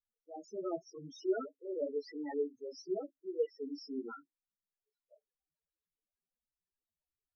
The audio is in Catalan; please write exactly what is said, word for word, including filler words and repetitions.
La seva funció era de senyalització i defensiva.